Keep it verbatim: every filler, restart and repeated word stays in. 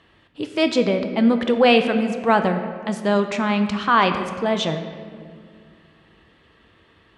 He fidgeted and looked away from his brother, as though trying to hide his pleasure.